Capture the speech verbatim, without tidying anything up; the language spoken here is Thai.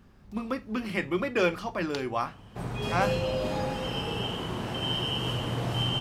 มึงไม่มึงเห็นมึงไม่เดินเข้าไปเลยวะฮะ